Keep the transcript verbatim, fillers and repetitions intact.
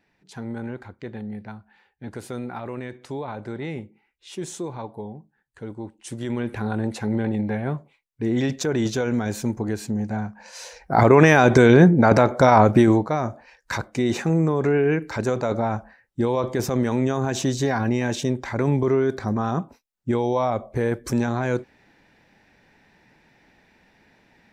장면을 갖게 됩니다. 그것은 아론의 두 아들이 실수하고 결국 죽임을 당하는 장면인데요. 네, 일 절, 이 절 말씀 보겠습니다. 아론의 아들 나답과 아비후가 각기 향로를 가져다가 여호와께서 명령하시지 아니하신 다른 불을 담아 여호와 앞에 분향하였